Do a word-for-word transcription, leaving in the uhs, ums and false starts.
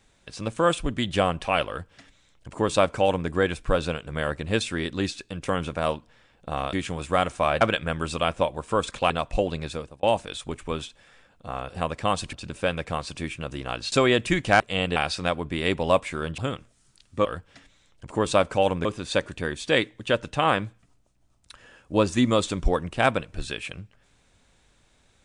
And the first would be John Tyler. Of course, I've called him the greatest president in American history, at least in terms of how uh, the Constitution was ratified. Cabinet members that I thought were first class in upholding his oath of office, which was uh, how the Constitution to defend the Constitution of the United States. So he had two cabinets and and that would be Abel Upshur and Calhoun. But of course, I've called him the oath of Secretary of State, which at the time was the most important cabinet position.